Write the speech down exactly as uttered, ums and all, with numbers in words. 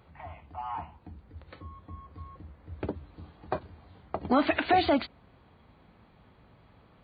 Okay, bye. Well, f- first I'd...